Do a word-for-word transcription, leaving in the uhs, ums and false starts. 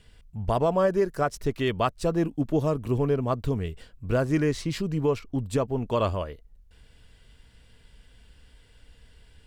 বাবা মায়েদের কাছ থেকে বাচ্চাদের উপহার গ্রহণের মাধ্যমে ব্রাজিলে শিশু দিবস উদযাপন করা হয়।